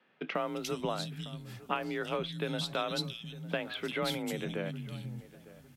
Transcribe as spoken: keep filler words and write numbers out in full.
The traumas of life. I'm your host, Dennis Dobbin. Thanks for joining me today.